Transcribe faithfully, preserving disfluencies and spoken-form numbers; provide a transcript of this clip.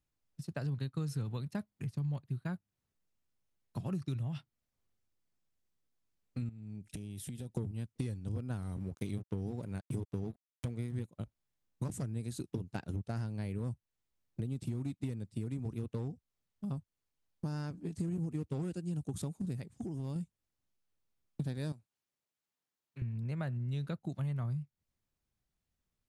Nó sẽ tạo ra một cái cơ sở vững chắc để cho mọi thứ khác có được từ nó à? Ừm, thì suy cho cùng nha, tiền nó vẫn là một cái yếu tố gọi là yếu tố trong cái việc gọi là góp phần lên cái sự tồn tại của chúng ta hàng ngày đúng không? Nếu như thiếu đi tiền là thiếu đi một yếu tố, đúng không? Và thiếu đi một yếu tố thì tất nhiên là cuộc sống không thể hạnh phúc được rồi. Anh thấy thế không? Ừ, nếu mà như các cụ hay nói,